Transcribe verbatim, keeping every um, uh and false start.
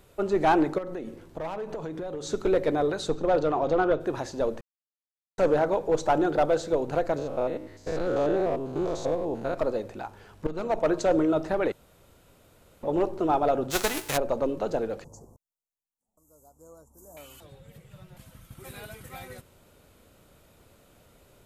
पंजी गाँ निकट दे प्रभावित होता ऋषिकुल्य केनाल शुक्रवार जन अजना व्यक्ति भासी जाउथिले। विभाग और स्थानीय ग्रामवासी उद्धार कार्य वृद्धों परिचय मिल नथिया बेले अमृत मामला रुजु करी एहार तदंत जारी रखिछि।